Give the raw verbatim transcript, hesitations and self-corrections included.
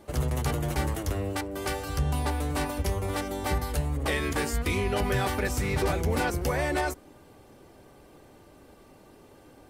El destino me ha ofrecido algunas buenas